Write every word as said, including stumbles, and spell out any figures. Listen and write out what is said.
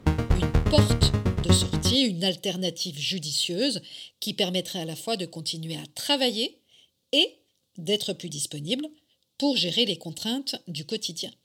une porte de sortie, une alternative judicieuse qui permettrait à la fois de continuer à travailler et d'être plus disponible pour gérer les contraintes du quotidien.